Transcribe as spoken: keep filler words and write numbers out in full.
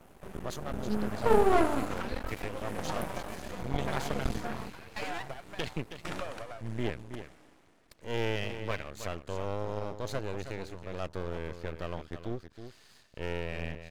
Va a sonar muy interesante que tengamos a... Bien, bien. Eh, bueno, saltó cosas, ya dije que es un relato de cierta longitud. Eh,